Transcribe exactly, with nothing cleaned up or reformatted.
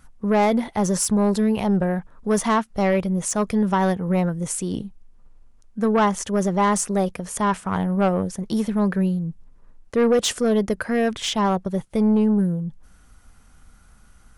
red as a smoldering ember, was half buried in the silken violet rim of the sea. The west was a vast lake of saffron and rose and ethereal green, through which floated the curved shallop of a thin new moon.